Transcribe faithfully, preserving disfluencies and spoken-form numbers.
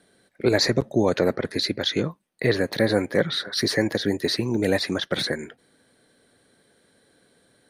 La seva quota de participació és de tres enters sis-cents vint-i-cinc mil·lèsimes per cent.